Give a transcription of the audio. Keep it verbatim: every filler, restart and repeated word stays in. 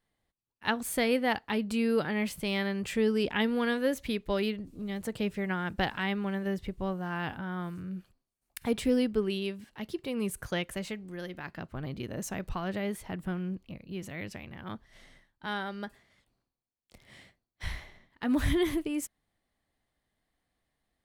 I'll say that I do understand, and truly, I'm one of those people, you, you know, it's okay if you're not, but I'm one of those people that, um, I truly believe, I keep doing these clicks. I should really back up when I do this. So I apologize, headphone users right now. Um, I'm one of these